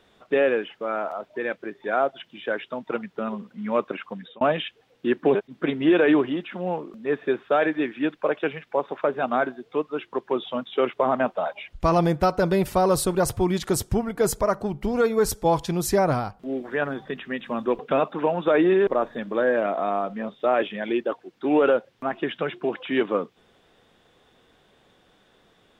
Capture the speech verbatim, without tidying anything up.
matérias a serem apreciadas, que já estão tramitando em outras comissões, e por imprimir aí o ritmo necessário e devido para que a gente possa fazer análise de todas as proposições dos senhores parlamentares. O parlamentar também fala sobre as políticas públicas para a cultura e o esporte no Ceará. O governo recentemente mandou, portanto, vamos aí para a Assembleia a mensagem, a lei da cultura. Na questão esportiva,